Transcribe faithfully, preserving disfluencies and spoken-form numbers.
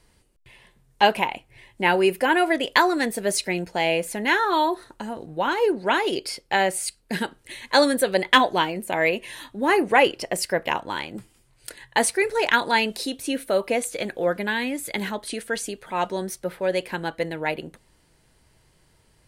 Okay, now we've gone over the elements of a screenplay, so now uh, why write a elements of an outline, sorry, why write a script outline? A screenplay outline keeps you focused and organized and helps you foresee problems before they come up in the writing.